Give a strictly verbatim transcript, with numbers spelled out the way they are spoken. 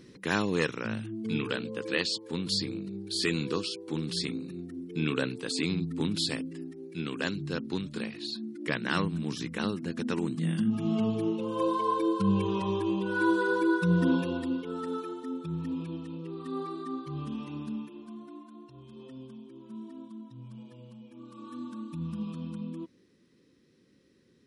K O R noranta-tres punt cinc, cent dos punt cinc, noranta-cinc punt set, noranta punt tres. Canal Musical de Catalunya.